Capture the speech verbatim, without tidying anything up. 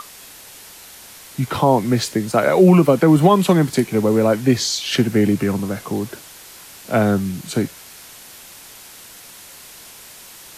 you can't miss things. Like all of us, there was one song in particular where we were like, this should really be on the record. Um, so